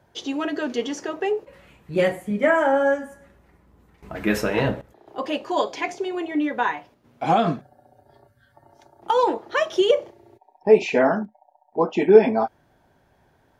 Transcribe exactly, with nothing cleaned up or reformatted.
Do you want to go digiscoping? Yes, he does. I guess I am. Okay, cool. Text me when you're nearby. Um. Oh, hi, Keith. Hey, Sharon. What you doing?